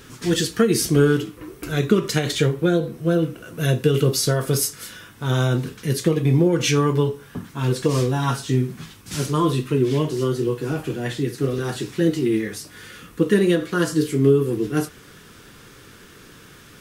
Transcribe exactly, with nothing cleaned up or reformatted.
which is pretty smooth, a good texture, well well uh, built up surface, and it's going to be more durable, and it's going to last you as long as you pretty want, as long as you look after it. Actually, it's going to last you plenty of years. But then again, plastic is removable. That's